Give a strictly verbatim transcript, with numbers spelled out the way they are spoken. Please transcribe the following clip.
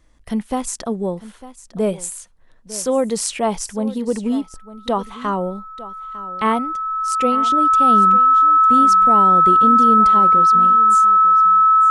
confessed a wolf, this, sore distressed when he would weep, doth howl, and, strangely tame, these prowl the Indian tiger's mates.